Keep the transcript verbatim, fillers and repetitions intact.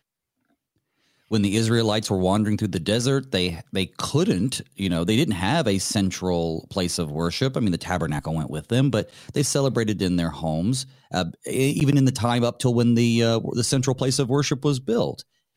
When the Israelites were wandering through the desert, they they couldn't, you know, they didn't have a central place of worship. I mean, the tabernacle went with them, but they celebrated in their homes, uh, even in the time up till when the uh, the central place of worship was built.